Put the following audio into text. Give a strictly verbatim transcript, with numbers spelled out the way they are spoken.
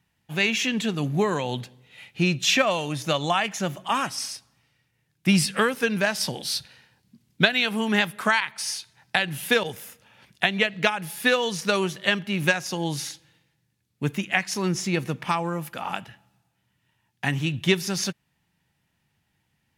salvation to the world, he chose the likes of us, these earthen vessels, many of whom have cracks and filth, and yet God fills those empty vessels with the excellency of the power of God, and he gives us a